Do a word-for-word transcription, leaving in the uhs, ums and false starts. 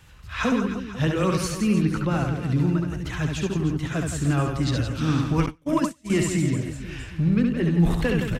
حول هالعرسين الكبار اللي هما اتحاد الشغل واتحاد الصناعه والتجاره والقوى السياسيه من المختلفه